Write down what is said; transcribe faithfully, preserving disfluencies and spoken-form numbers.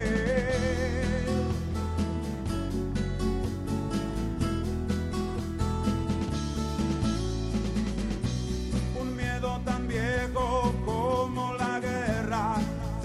Un miedo tan viejo como la guerra